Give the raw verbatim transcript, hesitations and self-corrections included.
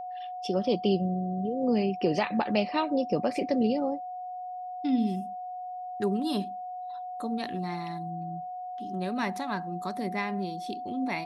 chỉ có thể tìm những người kiểu dạng bạn bè khác như kiểu bác sĩ tâm lý thôi. Ừ, đúng nhỉ. Công nhận là nếu mà chắc là có thời gian thì chị cũng phải